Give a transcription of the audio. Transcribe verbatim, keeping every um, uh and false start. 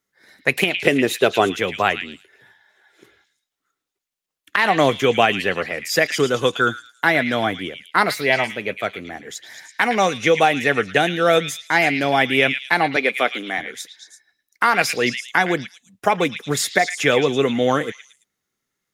They can't pin this stuff on Joe Biden. I don't know if Joe Biden's ever had sex with a hooker. I have no idea. Honestly, I don't think it fucking matters. I don't know if Joe Biden's ever done drugs. I have no idea. I don't think it fucking matters. Honestly, I would probably respect Joe a little more if